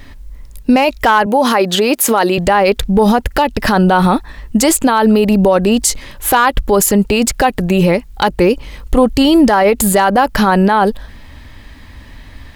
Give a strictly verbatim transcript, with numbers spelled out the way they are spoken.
ਮੈਂ ਕਾਰਬੋਹਾਈਡਰੇਟਸ ਵਾਲੀ ਡਾਈਟ ਬਹੁਤ ਘੱਟ ਖਾਂਦਾ ਹਾਂ ਜਿਸ ਨਾਲ ਮੇਰੀ ਬੌਡੀ 'ਚ ਫੈਟ ਪਰਸੈਂਟੇਜ ਘਟਦੀ ਹੈ ਅਤੇ ਪ੍ਰੋਟੀਨ ਡਾਈਟ ਜ਼ਿਆਦਾ ਖਾਣ ਨਾਲ